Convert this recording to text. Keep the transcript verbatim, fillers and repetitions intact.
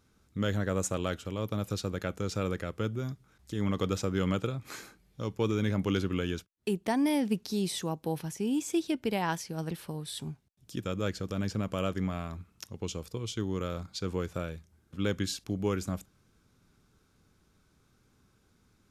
μέχρι να κατασταλάξω. Αλλά όταν έφτασα δεκατέσσερα δεκαπέντε και ήμουν κοντά στα δύο μέτρα, οπότε δεν είχαν πολλές επιλογές. Ήταν δική σου απόφαση ή σε είχε επηρεάσει ο αδελφός σου? Κοίτα, εντάξει, όταν έχεις ένα παράδειγμα όπως αυτό, σίγουρα σε βοηθάει. Βλέπεις που μπορείς να φτάσεις.